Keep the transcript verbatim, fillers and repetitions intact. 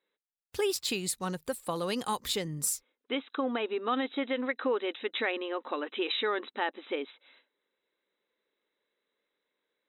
Please choose one of the following options. This call may be monitored and recorded for training or quality assurance purposes.